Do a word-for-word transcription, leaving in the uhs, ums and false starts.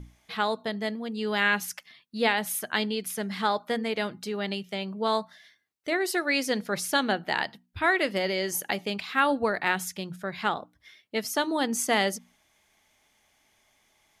help. And then when you ask, yes, I need some help, then they don't do anything. Well, there's a reason for some of that. Part of it is, I think, how we're asking for help. If someone says,